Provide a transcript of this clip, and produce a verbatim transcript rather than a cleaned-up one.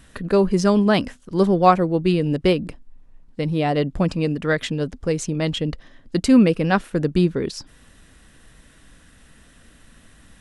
could go his own length. The little water will be in the big." Then he added, pointing in the direction of the place he mentioned, "The two make enough for the beavers."